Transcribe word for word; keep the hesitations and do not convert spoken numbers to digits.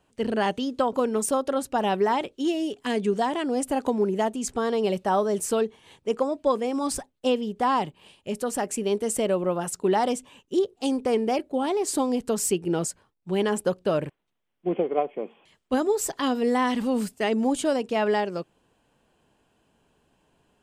ratito con nosotros para hablar y ayudar a nuestra comunidad hispana en el Estado del Sol de cómo podemos evitar estos accidentes cerebrovasculares y entender cuáles son estos signos. Buenas, doctor. Muchas gracias. Vamos a hablar, uf, hay mucho de qué hablar, doctor.